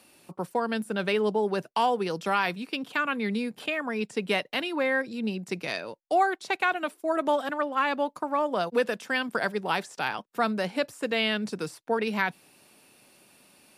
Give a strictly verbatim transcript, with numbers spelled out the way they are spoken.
Performance and available with all-wheel drive, you can count on your new Camry to get anywhere you need to go. Or check out an affordable and reliable Corolla with a trim for every lifestyle, from the hip sedan to the sporty hatch.